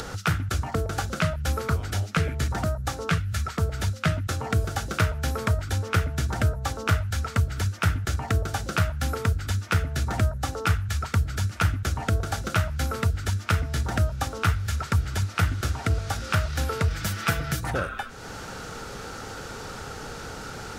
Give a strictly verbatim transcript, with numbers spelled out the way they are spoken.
Cut.